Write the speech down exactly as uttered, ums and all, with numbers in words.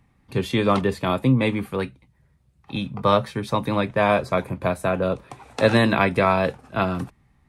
because she was on discount. I think maybe for like eight bucks or something like that. So I can pass that up. And then I got um,